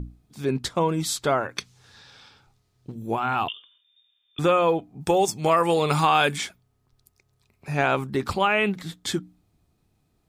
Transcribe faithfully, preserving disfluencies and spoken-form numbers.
than Tony Stark. Wow. Though both Marvel and Hodge have declined to